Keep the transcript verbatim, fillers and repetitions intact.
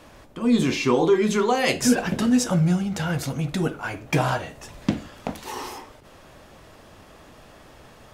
Don't use your shoulder, use your legs. Dude, I've done this a million times. Let me do it. I got it.